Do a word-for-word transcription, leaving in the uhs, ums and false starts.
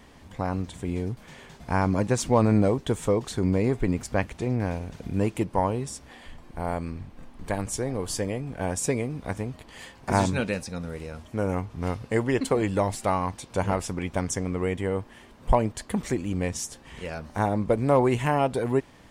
planned for you. Um, I just want to note to folks who may have been expecting uh, naked boys um, dancing or singing, uh, singing, I think. Um, there's no dancing on the radio. No, no, no. It would be a totally lost art to have somebody dancing on the radio. Point completely missed. Yeah. Um, but no, we had a... Re-